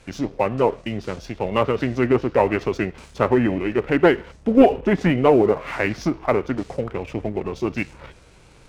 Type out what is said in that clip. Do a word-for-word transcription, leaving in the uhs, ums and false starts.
也是环绕音响系统。那相信这个是高阶车型才会有的一个配备。不过最吸引到我的还是它的这个空调出风口的设计。